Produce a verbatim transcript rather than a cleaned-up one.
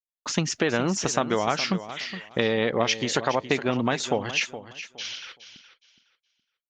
sem esperança, sabe, eu acho. É, eu acho que isso acaba pegando mais forte.